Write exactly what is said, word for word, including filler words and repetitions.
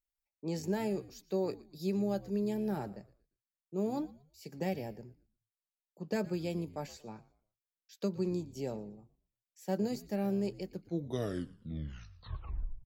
Не знаю, что ему от меня надо, но он всегда рядом. Куда бы я ни пошла, что бы ни делала. С одной стороны, это пугает,